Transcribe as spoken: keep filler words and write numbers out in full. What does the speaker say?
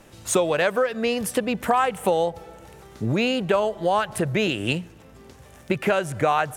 So whatever it means to be prideful, we don't want to be, because God